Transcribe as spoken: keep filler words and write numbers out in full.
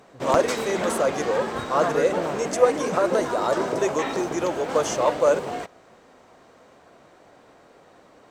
ಭಾರಿ ಫೇಮಸ್ ಆಗಿರೋ ಆದ್ರೆ ನಿಜವಾಗಿ ಆತ ಯಾರು ಅಂತಲೇ ಗೊತ್ತಿಲ್ದಿರೋ ಒಬ್ಬ ಶಾಪರ್